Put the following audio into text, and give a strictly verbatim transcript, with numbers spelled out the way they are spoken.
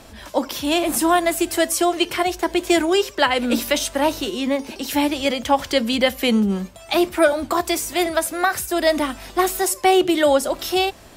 Okay, in so einer Situation, wie kann ich da bitte ruhig bleiben? Ich verspreche Ihnen, ich werde Ihre Tochter wiederfinden. April, um Gottes Willen, was machst du denn da? Lass das Baby los, okay?